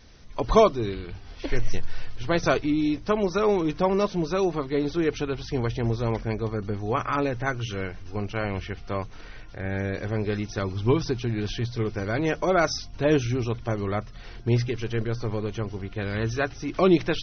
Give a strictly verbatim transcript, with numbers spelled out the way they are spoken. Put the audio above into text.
obchody. Świetnie. Proszę Państwa, i to muzeum, i tą Noc Muzeów organizuje przede wszystkim właśnie Muzeum Okręgowe B W A, ale także włączają się w to ewangelicy augsburscy, czyli leszczyńscy luteranie oraz też już od paru lat Miejskie Przedsiębiorstwo Wodociągów i Kanalizacji. O nich też